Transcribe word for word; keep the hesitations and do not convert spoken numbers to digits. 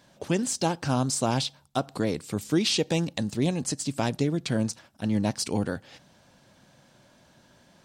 Quince.com slash upgrade for free shipping and three sixty-five day returns on your next order.